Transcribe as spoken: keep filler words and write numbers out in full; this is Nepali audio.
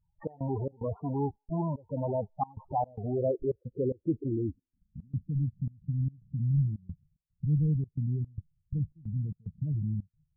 मुखेर बस्ने तीन दशमलव पाँच तारा दिएर एक चलचित्रले वास्तविक